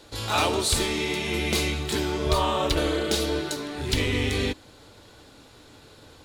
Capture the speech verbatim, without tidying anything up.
I will seek to honor Him.